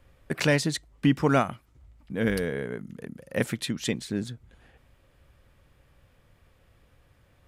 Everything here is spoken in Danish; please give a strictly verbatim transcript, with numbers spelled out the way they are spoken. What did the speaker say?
klassisk bipolar øh, affektiv sindslidelse?